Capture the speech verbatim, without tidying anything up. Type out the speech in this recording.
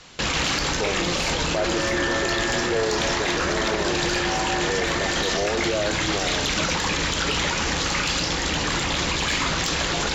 con varios tipos de chiles, eh, las cebollas, las